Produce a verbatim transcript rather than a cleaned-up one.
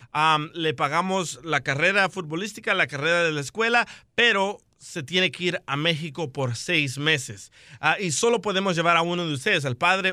Um, le pagamos la carrera futbolística, la carrera de la escuela, pero se tiene que ir a México por seis meses. Uh, y solo podemos llevar a uno de ustedes, al padre